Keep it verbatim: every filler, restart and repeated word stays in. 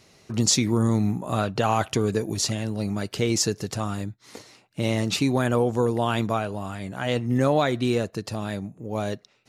emergency room uh, doctor that was handling my case at the time. And she went over line by line. I had no idea at the time what